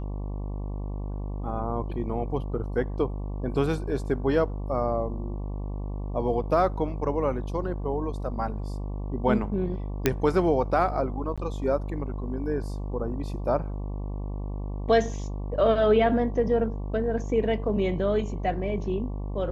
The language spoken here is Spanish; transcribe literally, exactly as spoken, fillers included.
Ah, ok, no, pues perfecto. Entonces, este, voy a, a, a Bogotá, como pruebo la lechona y pruebo los tamales. Y bueno, Ujú. después de Bogotá, ¿alguna otra ciudad que me recomiendes por ahí visitar? Pues obviamente yo pues sí recomiendo visitar Medellín por